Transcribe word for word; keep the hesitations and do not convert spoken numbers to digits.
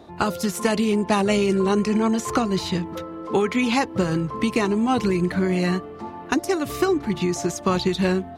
After studying ballet in London on a scholarship, Audrey Hepburn began a modelling career until a film producer spotted her